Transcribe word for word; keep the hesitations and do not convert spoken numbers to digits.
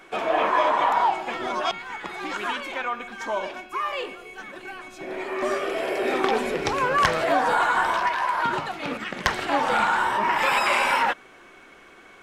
We need to get under control. Daddy!